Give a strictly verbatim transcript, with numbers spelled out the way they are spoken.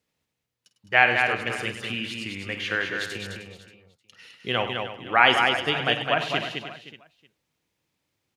That is that the missing piece to make sure this team, you know, you know rise. I think my question